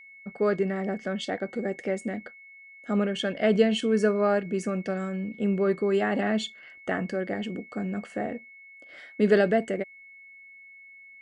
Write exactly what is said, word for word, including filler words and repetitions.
a koordinálatlansága következnek. Hamarosan egyensúlyzavar, bizonytalan, imbolygójárás, tántorgás bukkannak fel. Mivel a betegek